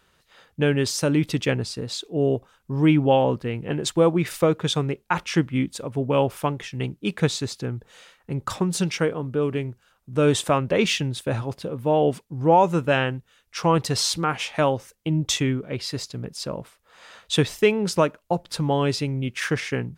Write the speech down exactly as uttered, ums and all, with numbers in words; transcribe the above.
known as salutogenesis or rewilding, and it's where we focus on the attributes of a well-functioning ecosystem and concentrate on building those foundations for health to evolve rather than trying to smash health into a system itself. So things like optimizing nutrition,